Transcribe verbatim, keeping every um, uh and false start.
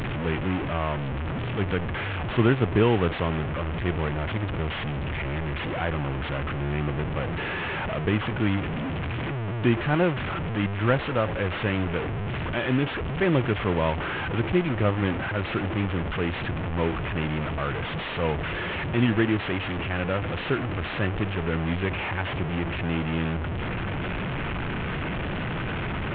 lately. Um, like the so there's a bill that's on the on the table right now. I think it's Bill C ten or C. I don't know exactly the name of it, but uh, basically they kind of they dress it up as saying that, and it's been like this for a while. The Canadian government has certain things in place to promote Canadian artists. So any radio station in Canada, a certain percentage of their music has to be a Canadian